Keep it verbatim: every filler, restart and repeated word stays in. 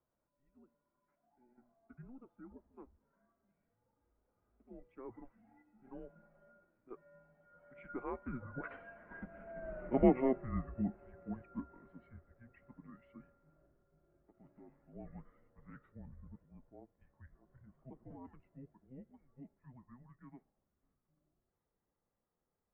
Benvenuta se vostra. Oh, Chiabro. You know, that we should be happy. I'm not happy that we got three points, but as I said, the game should have been outside. I thought that, along with the next one, the middle of the park, quite happy. They've got Adam and Scope and Logan worked really well together.